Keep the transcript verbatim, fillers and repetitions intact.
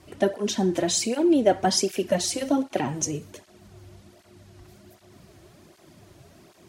de concentració ni de pacificació del trànsit.